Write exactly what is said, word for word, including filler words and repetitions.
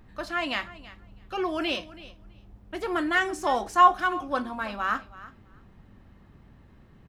ก็ใช่ไงก็รู้นี่แล้วจะมานั่งโศกเศร้าข้ามครวญทำไมวะ